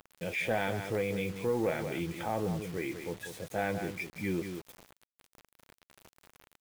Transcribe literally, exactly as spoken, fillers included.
a sham training program in Coventry for disadvantaged youth.